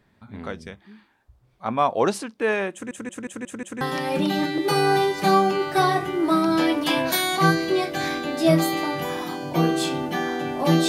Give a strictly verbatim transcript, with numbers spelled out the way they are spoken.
그러니까 음. 이제 아마 어렸을 때 추리 추리 추리 추리 추리 추리